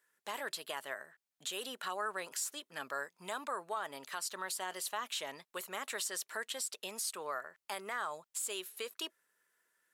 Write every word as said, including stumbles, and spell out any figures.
better together. J D Power ranks Sleep Number number one in customer satisfaction with mattresses purchased in-store. And now, save fifty percent